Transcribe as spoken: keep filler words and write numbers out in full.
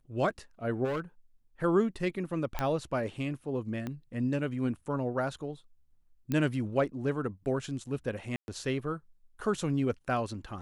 "What?" I roared. "Heru taken from the palace by a handful of men, and none of you infernal rascals? None of you white-livered abortions lifted a hand to save her? Curse on you a thousand times!"